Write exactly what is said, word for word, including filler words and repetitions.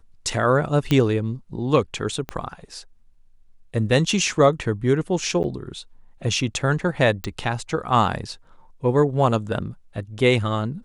Tara of Helium looked her surprise. And then she shrugged her beautiful shoulders as she turned her head to cast her eyes over one of them at Gahan